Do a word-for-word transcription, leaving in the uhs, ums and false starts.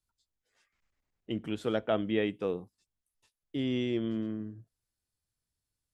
Incluso la cambié y todo. Y, mm,